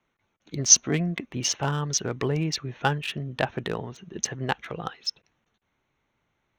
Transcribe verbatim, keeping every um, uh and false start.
In spring, these farms are ablaze with vanishing daffodils that have naturalized.